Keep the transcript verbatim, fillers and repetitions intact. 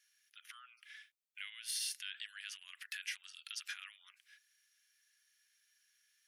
that Vern knows that Imri has a lot of potential as a, as a Padawan.